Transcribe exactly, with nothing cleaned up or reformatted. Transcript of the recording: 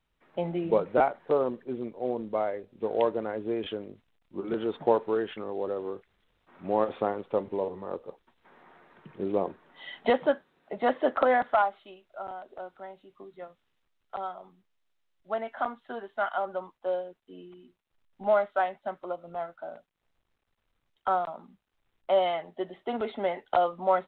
Indeed. But that firm isn't owned by the organization, religious corporation or whatever, Moorish Science Temple of America, Islam. Just to just to clarify, Sheikh, uh, uh, Grand Sheikh Khujo, um, when it comes to the um, the the, the Moorish Science Temple of America, um, and the distinguishment of Moorish